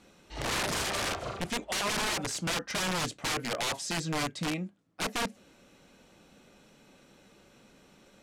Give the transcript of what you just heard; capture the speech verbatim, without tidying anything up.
If you already have a smart trainer as part of your off-season routine, I think